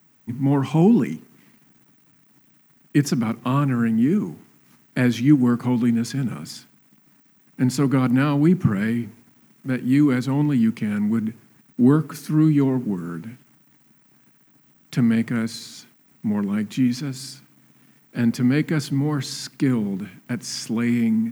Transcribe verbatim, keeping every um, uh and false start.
more holy. It's about honoring you as you work holiness in us. And so, God, now we pray that you, as only you can, would work through your word to make us more like Jesus and to make us more skilled at slaying